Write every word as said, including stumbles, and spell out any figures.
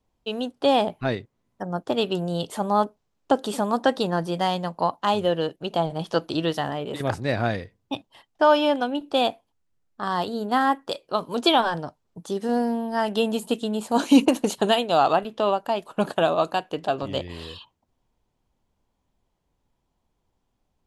見て、はい。あの、テレビにその時その時の時代のこう、アうん。イドルみたいな人っているじゃないですか。いますね。はい。ね、そういうの見て、ああ、いいなって、まもちろんあの、自分が現実的にそういうのじゃないのは割と若い頃から分かってたので、ええ